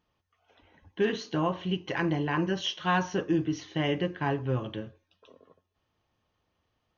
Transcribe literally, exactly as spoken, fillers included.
Bösdorf liegt an der Landesstraße Oebisfelde–Calvörde.